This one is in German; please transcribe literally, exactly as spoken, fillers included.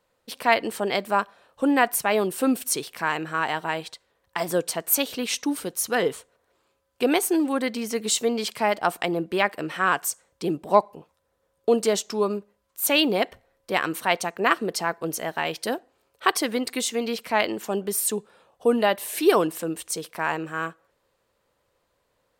Geschwindigkeiten von etwa hundertzweiundfünfzig Kilometer pro Stunde erreicht, also tatsächlich Stufe zwölf. Gemessen wurde diese Geschwindigkeit auf einem Berg im Harz, dem Brocken. Und der Sturm Zeynep, der am Freitagnachmittag uns erreichte, hatte Windgeschwindigkeiten von bis zu hundertvierundfünfzig Kilometer pro Stunde.